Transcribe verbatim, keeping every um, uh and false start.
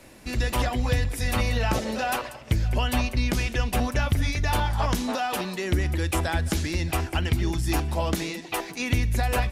They can't wait any longer. Only the rhythm could have feed our hunger. When the record starts spin and the music coming, it is like